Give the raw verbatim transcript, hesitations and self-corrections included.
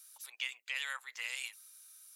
and getting better every day and